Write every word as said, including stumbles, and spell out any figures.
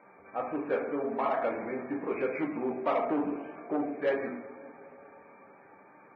Associação Maracajá de Projeto Judô para Todos, com sede